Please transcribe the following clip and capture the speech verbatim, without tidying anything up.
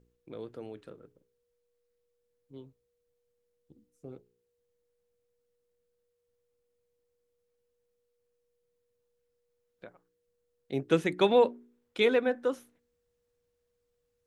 Me gusta mucho. Mm. Mm. Claro. Entonces, ¿cómo, qué elementos